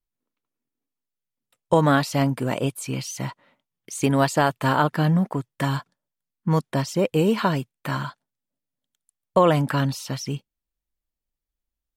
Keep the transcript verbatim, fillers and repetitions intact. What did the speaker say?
Omaa sänkyä etsiessä sinua saattaa alkaa nukuttaa, mutta se ei haittaa. Olen kanssasi.